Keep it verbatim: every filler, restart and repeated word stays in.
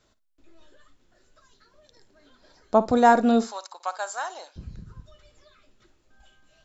популярную фотку показали